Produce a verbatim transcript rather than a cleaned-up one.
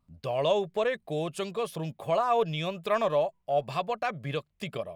ଦଳ ଉପରେ କୋଚ୍‌ଙ୍କ ଶୃଙ୍ଖଳା ଓ ନିୟନ୍ତ୍ରଣର ଅଭାବଟା ବିରକ୍ତିକର।